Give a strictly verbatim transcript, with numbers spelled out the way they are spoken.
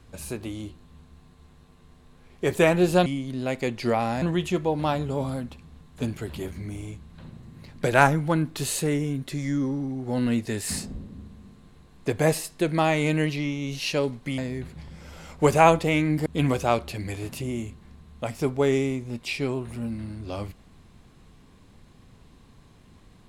thee. If that is unto like a dry, unreachable, my Lord, then forgive me. But I want to say to you only this. The best of my energies shall be without anger and without timidity, like the way the children love.